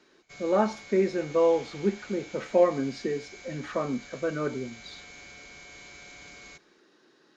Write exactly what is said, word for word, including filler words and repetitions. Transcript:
The last phase involves weekly performances in front of an audience.